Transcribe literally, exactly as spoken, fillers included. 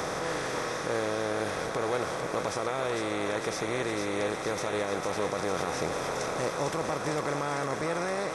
Eh, pero bueno, no pasa nada y hay que seguir y pienso haría el próximo partido de Racing. Eh, otro partido que el Málaga no pierde